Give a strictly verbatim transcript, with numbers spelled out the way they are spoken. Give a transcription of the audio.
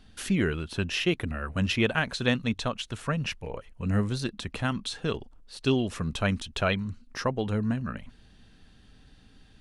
fear that had shaken her when she had accidentally touched the French boy on her visit to Camp's Hill still from time to time troubled her memory.